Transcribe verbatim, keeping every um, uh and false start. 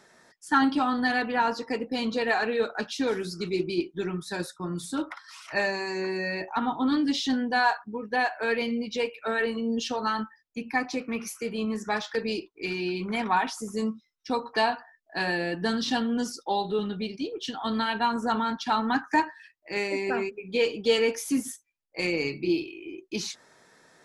Sanki onlara birazcık hadi pencere arıyor, açıyoruz gibi bir durum söz konusu. Ee, ama onun dışında burada öğrenilecek, öğrenilmiş olan, dikkat çekmek istediğiniz başka bir e, ne var? Sizin çok da e, danışanınız olduğunu bildiğim için onlardan zaman çalmak da e, ge- gereksiz e, bir iş